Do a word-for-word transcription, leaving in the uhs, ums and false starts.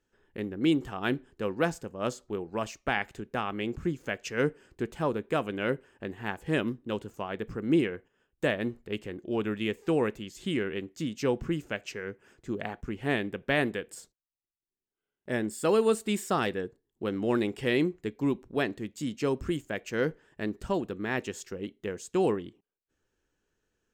In the meantime, the rest of us will rush back to Daming Prefecture to tell the governor and have him notify the premier. Then they can order the authorities here in Jizhou Prefecture to apprehend the bandits." And so it was decided. When morning came, the group went to Jizhou Prefecture and told the magistrate their story.